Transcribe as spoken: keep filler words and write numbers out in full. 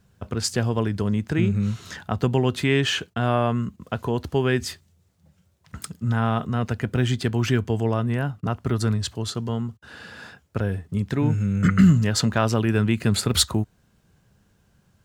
presťahovali do Nitry. Mm-hmm. A to bolo tiež um, ako odpoveď na, na také prežitie Božieho povolania nadprirodzeným spôsobom pre Nitru. Mm-hmm. Ja som kázal jeden víkend v Srbsku